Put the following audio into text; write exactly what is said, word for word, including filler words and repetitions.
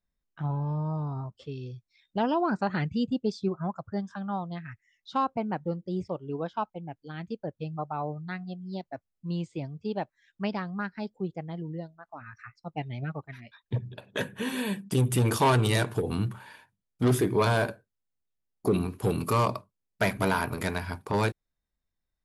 อ๋อโอเคแล้วระหว่างสถานที่ที่ไปชิลเอาท์กับเพื่อนข้างนอกเนี่ยค่ะชอบเป็นแบบดนตรีสดหรือว่าชอบเป็นแบบร้านที่เปิดเพลงเบาๆนั่งเงียบๆแบบมีเสียงที่แบบไม่ดังมากให้คุยกันได้รู้เรื่องมากกว่าค่ะชอบแบบไหนมากกว่ากันเลยจริงๆข้อเนี้ยผมรู้สึกว่ากลุ่มผมก็แปลกประหลาดเหมือนกันนะครับเพราะว่า